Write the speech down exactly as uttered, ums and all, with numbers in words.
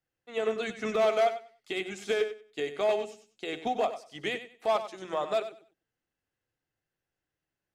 yanında hükümdarlar, Keyhüsrev, Keykavus, Keykubat gibi farklı ünvanlar